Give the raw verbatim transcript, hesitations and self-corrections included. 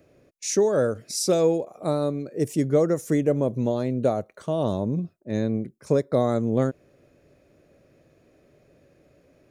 Sure. So um, if you go to freedom of mind dot com and click on Learn